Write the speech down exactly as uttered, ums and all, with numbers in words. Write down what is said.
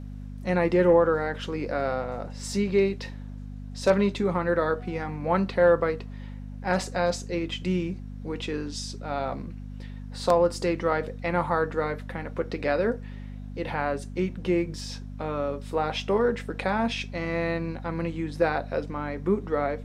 And I did order actually a Seagate seventy-two hundred R P M one terabyte S S H D, which is um, solid state drive and a hard drive kind of put together. It has eight gigs of flash storage for cache, and I'm going to use that as my boot drive.